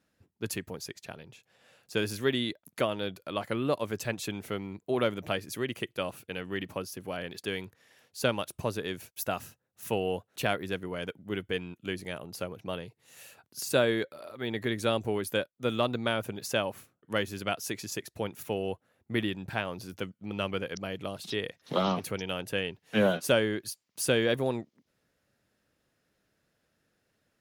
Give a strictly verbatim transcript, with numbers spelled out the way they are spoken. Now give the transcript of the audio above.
the two point six challenge. So this has really garnered like a lot of attention from all over the place. It's really kicked off in a really positive way, and it's doing so much positive stuff for charities everywhere that would have been losing out on so much money. So, I mean, a good example is that the London Marathon itself raises about sixty-six point four million pounds is the number that it made last year. Wow. In twenty nineteen. Yeah. So, so everyone